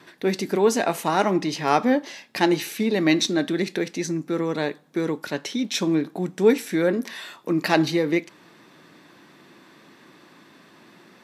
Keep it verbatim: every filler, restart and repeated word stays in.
Durch die große Erfahrung, die ich habe, kann ich viele Menschen natürlich durch diesen Büro- Bürokratiedschungel gut durchführen und kann hier wirklich